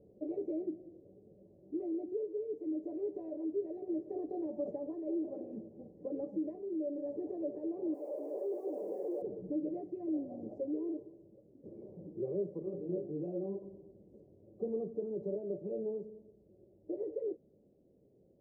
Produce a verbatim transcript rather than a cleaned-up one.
Me metí el brin, se me chorreó, rompí la lámina, estaba toda pues aguada ahí por, por la oxidada y me, me la suelta del talón. Me llevé aquí al señor. Ya ves, por no tener cuidado, ¿cómo no te van a chorrear los frenos? Pero es que me...